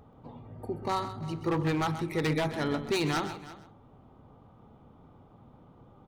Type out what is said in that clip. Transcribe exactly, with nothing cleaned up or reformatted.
Occupa di problematiche legate alla pena?